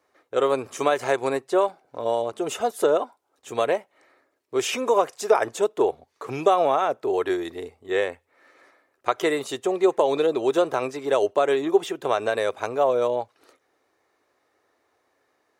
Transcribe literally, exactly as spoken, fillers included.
여러분 주말 잘 보냈죠? 어, 좀 쉬었어요? 주말에? 뭐 쉰 것 같지도 않죠 또. 금방 와 또 월요일이. 예. 박혜림 씨, 쫑디 오빠 오늘은 오전 당직이라 오빠를 일곱 시부터 만나네요. 반가워요.